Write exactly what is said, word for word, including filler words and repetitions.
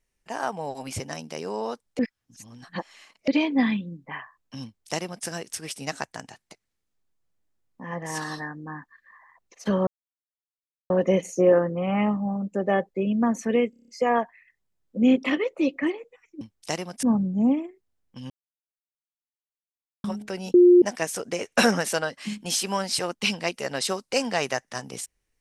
ら、もうお店ないんだよって。そんな、あ、売れないんだ。うん、誰も継ぐ、継ぐ人いなかったんだって。あらあら、まあ、そう、そうですよね。本当だって今それじゃ、ね、食べていかれないうん、誰もつ、もんね。うん本当に、なんかそで、その西門商店街ってあの商店街だったんです。